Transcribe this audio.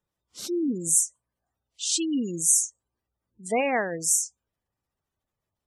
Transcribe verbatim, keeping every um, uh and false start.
he's, she's, theirs.